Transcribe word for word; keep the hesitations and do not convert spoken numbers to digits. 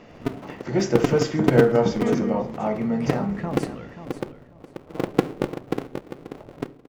Because the first few paragraphs was about argument. Town councillor.